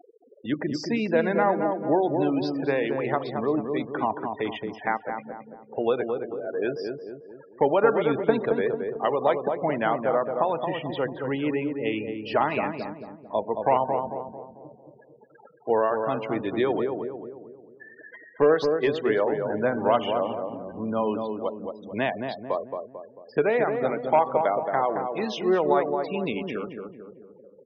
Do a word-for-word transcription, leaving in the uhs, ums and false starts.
You can see that in our world news today, we have some really big confrontations happening, politically, that is. For whatever you think of it, I would like to point out that our politicians are creating a giant of a problem for our country to deal with. First Israel, and then Russia. Who knows what's next? But today I'm going to talk about how an Israelite teenager